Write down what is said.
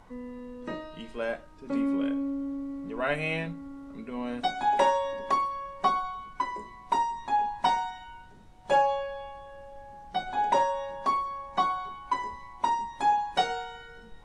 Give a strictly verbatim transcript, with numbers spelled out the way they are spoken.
E flat to D flat. Your right hand, I'm doing